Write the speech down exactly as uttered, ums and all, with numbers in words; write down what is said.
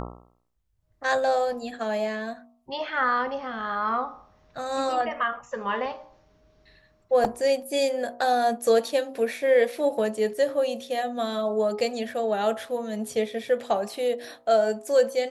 Hello，你好呀。你好，你好，最近在哦，忙什么嘞？我最近呃，昨天不是复活节最后一天吗？我跟你说我要出门，其实是跑去呃做兼